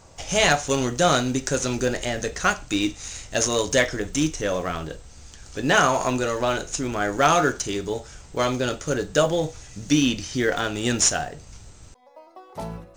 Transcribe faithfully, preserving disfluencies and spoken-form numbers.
half when we're done because I'm going to add the cock bead as a little decorative detail around it. But now I'm going to run it through my router table where I'm going to put a double bead here on the inside.